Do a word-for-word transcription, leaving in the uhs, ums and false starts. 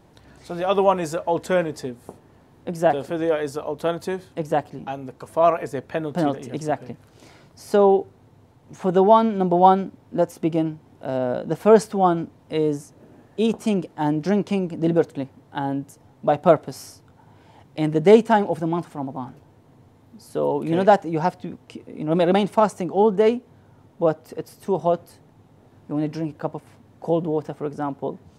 So the other one is an alternative. Exactly. The fidya is an alternative. Exactly. And the kafara is a penalty. penalty that you have exactly. to pay. So for the one, number one, let's begin. Uh, the first one is eating and drinking deliberately and by purpose in the daytime of the month of Ramadan. So okay. you know that you have to you know, remain fasting all day, but it's too hot. You want to drink a cup of cold water, for example.